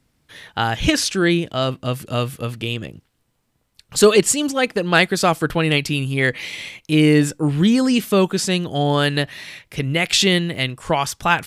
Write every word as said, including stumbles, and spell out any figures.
uh, history of, of, of, of gaming. So it seems like that Microsoft for twenty nineteen here is really focusing on connection and cross-platform